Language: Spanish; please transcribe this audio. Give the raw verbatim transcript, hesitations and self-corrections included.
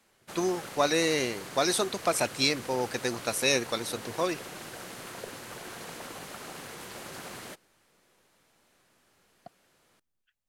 ¿Tú, cuáles, cuáles son tus pasatiempos? ¿Qué te gusta hacer? ¿Cuáles son tus hobbies?